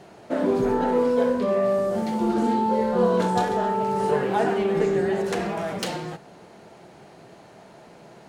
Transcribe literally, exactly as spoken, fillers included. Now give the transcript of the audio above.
I don't even think there is.